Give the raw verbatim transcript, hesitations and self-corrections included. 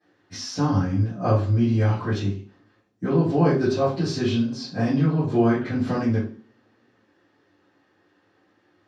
Sign of mediocrity. You'll avoid the tough decisions and you'll avoid confronting the